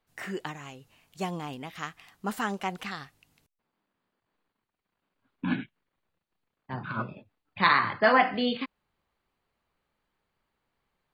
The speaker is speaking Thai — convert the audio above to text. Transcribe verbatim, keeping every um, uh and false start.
คืออะไรยังไงนะคะมาฟังกันค่ะโอเคค่ะสวัสดีค่ะ